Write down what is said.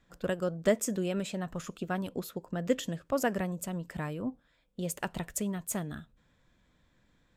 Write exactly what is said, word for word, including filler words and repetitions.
którego decydujemy się na poszukiwanie usług medycznych poza granicami kraju, jest atrakcyjna cena.